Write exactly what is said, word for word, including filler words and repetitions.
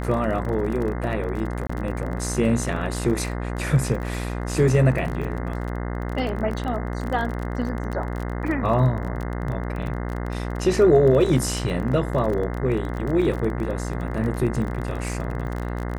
装，然后又带有一种那种仙侠修仙就是修仙的感觉，是吗？对，没错，是这样，就是这种。哦 ，OK。其实我我以前的话，我会我也会比较喜欢，但是最近比较少了。